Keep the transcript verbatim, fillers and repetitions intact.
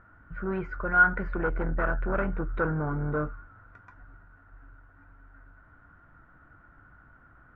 influiscono anche sulle temperature in tutto il mondo.